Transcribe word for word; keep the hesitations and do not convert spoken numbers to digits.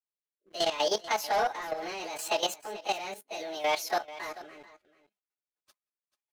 De ahí pasó a una de las series punteras del universo Batman.